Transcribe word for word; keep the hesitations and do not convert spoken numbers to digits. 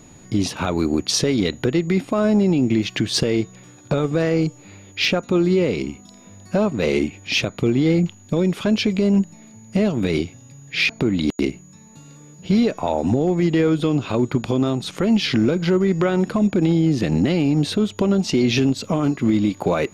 is how we would say it, but it'd be fine in English to say Hervé Chapelier, Hervé Chapelier, or in French again, Hervé Chapelier. Here are more videos on how to pronounce French luxury brand companies and names whose pronunciations aren't really quite